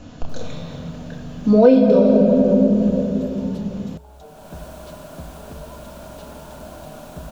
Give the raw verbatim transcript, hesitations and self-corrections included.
Мой дом.